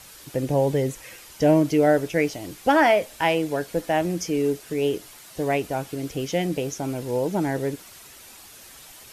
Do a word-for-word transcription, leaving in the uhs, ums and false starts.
been told is don't do arbitration. But I worked with them to create the right documentation based on the rules on arbitration.